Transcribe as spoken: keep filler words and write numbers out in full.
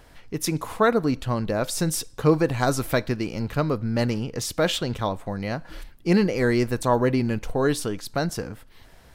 It's incredibly tone-deaf since COVID has affected the income of many, especially in California, in an area that's already notoriously expensive.